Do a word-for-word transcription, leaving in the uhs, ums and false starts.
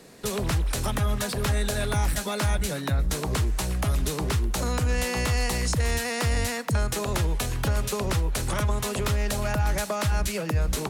Déjame donde se baile, relaje pa' la mía, ya ando, ando. A veces tanto, tanto. Déjame donde se baile, relaje pa' la mía, ya ando.